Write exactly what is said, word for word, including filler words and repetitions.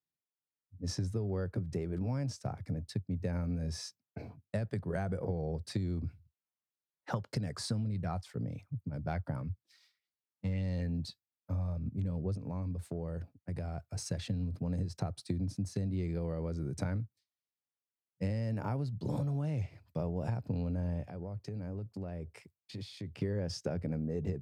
This is the work of David Weinstock. And it took me down this epic rabbit hole to help connect so many dots for me with my background. And, um, you know, it wasn't long before I got a session with one of his top students in San Diego, where I was at the time. And I was blown away by what happened when I, I walked in. I looked like just Shakira stuck in a mid-hip